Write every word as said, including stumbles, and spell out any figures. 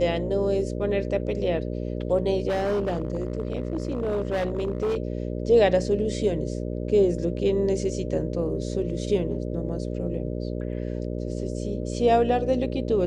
sea, no es ponerte a pelear con ella delante de tu jefe, sino realmente llegar a soluciones, que es lo que necesitan todos, soluciones, no más problemas. Entonces, sí, sí hablar de lo que tú